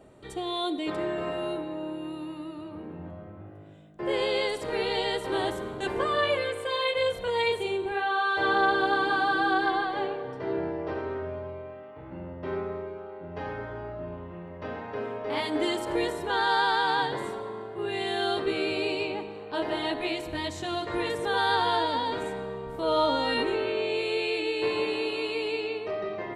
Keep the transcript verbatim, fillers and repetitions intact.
Town they do. This Christmas the fireside is blazing bright. And this Christmas will be a very special Christmas for me.